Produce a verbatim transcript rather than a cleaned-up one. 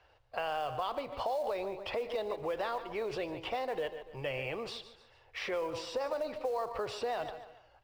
Uh, Bobby, polling taken without using candidate names shows seventy-four percent